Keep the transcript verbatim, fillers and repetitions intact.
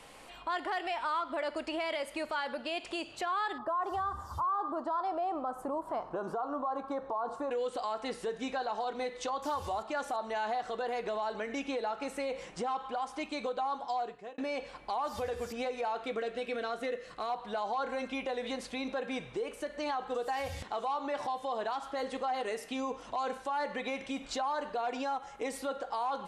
और घर में आग भड़क उठी है। रेस्क्यू फायर ब्रिगेड की चार गाड़ियां आग बुझाने में मसरूफ है। रमजान मुबारक के पांचवें रोज आतिशज़दगी का लाहौर में चौथा वाकया सामने आया है। खबर है गवाल मंडी के इलाके से, जहां प्लास्टिक के गोदाम और घर में आग भड़क उठी है। ये आग के भड़कने के मनाजिर आप लाहौर रंग की टेलीविजन स्क्रीन पर भी देख सकते हैं। आपको बताएं, अवाम में खौफ और हरास फैल चुका है। रेस्क्यू और फायर ब्रिगेड की चार गाड़ियां इस वक्त आग